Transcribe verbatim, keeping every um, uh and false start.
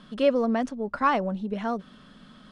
He gave a lamentable cry when he beheld